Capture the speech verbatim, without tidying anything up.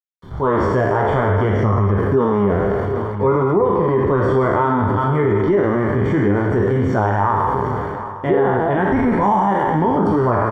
place that I try to get something to fill me up. Or the world can be a place where I'm I'm here to give, I'm here to contribute, I'm to inside out. And, yeah. and I think we've all had moments where we're like,